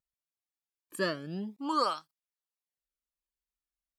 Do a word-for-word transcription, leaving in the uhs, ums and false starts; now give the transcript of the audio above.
怎么